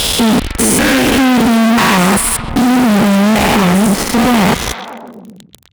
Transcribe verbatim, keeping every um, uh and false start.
keeps